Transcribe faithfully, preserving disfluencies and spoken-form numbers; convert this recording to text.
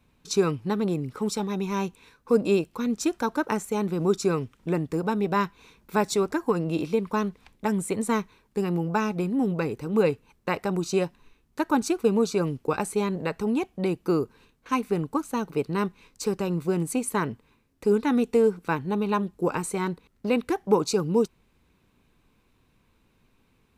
trường năm hai nghìn không trăm hai mươi hai, Hội nghị quan chức cao cấp a sê an về môi trường lần thứ ba mươi ba và chuỗi các hội nghị liên quan đang diễn ra từ ngày mùng ba đến mùng bảy tháng mười tại Campuchia. Các quan chức về môi trường của a sê an đã thống nhất đề cử hai vườn quốc gia của Việt Nam trở thành vườn di sản thứ năm mươi tư và năm mươi lăm của a sê an lên cấp Bộ trưởng Môi trường.